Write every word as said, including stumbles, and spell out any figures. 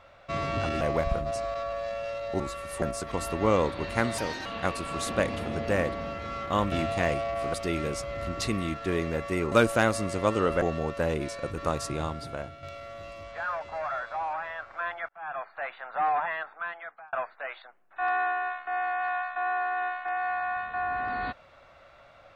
and their weapons. Calls for friends across the world were cancelled out of respect for the dead. Armed U K for the dealers continued doing their deal, though thousands of other events four more days at the Dicey Arms Fair. General quarters, all hands man your battle stations, all hands man your battle station.